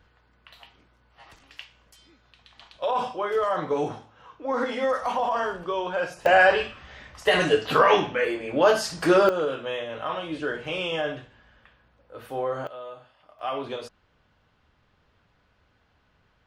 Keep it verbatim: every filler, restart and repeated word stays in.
Oh, where your arm go? Where your arm go, Hestati? Stab in the throat, baby. What's good, man? I'm gonna use your hand for, uh, I was gonna say.